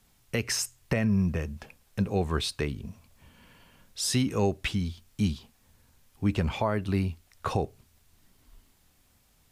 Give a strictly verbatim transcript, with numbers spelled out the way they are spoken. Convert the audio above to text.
extended and overstaying. C O P E. We can hardly cope.